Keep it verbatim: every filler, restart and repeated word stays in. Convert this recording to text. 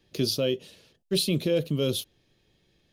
because they Christian Kirkenverse